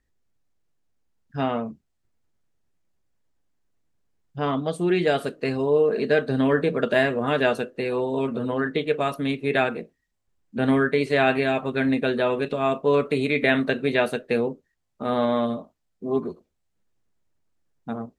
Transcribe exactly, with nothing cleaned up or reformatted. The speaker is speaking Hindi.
हाँ हाँ, मसूरी जा सकते हो। इधर धनोल्टी पड़ता है, वहां जा सकते हो। और धनोल्टी के पास में ही फिर आगे, धनोल्टी से आगे आप अगर निकल जाओगे तो आप टिहरी डैम तक भी जा सकते हो। आ, वो हाँ,